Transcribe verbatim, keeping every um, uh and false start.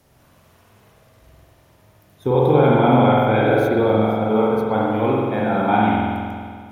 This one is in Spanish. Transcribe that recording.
Su otro hermano Rafael ha sido embajador español en Alemania.